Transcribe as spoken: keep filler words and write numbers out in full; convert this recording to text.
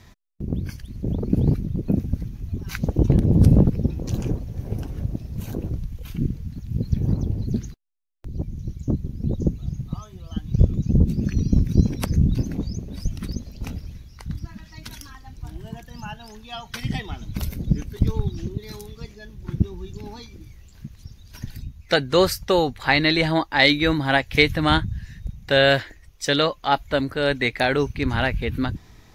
तो दोस्तों फाइनली हम आई गयो मारा खेत में। तो चलो आप तमको देखाड़ू कि मारा खेत में